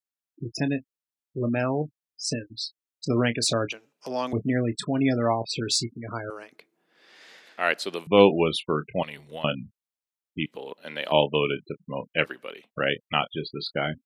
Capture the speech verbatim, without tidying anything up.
Lieutenant Lamel Sims to the rank of sergeant, along with nearly twenty other officers seeking a higher rank. All right, so the vote was for twenty-one people, and they all voted to promote everybody, right? Not just this guy.